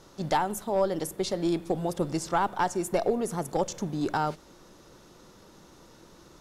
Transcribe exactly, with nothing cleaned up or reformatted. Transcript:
the dance hall, and especially for most of these rap artists, there always has got to be a